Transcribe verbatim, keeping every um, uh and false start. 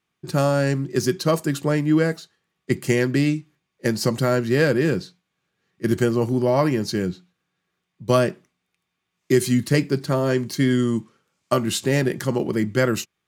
time. Is it tough to explain U X? It can be. And sometimes, yeah, it is. It depends on who the audience is. But if you take the time to understand it and come up with a better